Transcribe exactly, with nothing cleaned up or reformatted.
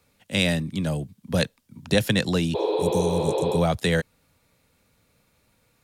And, you know, but definitely we'll go, we'll go out there